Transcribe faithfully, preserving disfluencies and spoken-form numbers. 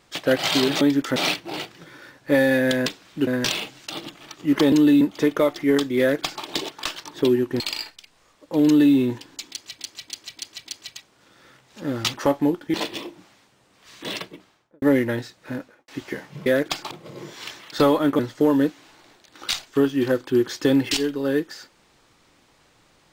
stack here. I'm going to try, and uh, you can only take off here the X, so you can only uh, truck mode here. Very nice uh, feature. The X. So I'm going to transform it. First, you have to extend here the legs.